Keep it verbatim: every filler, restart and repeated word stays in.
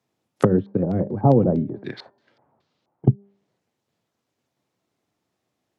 first say, all right, how would I use this?